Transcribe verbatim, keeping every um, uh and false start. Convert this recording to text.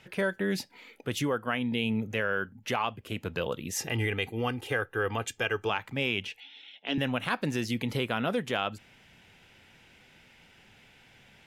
characters, but you are grinding their job capabilities, and you're going to make one character a much better black mage. And then what happens is you can take on other jobs.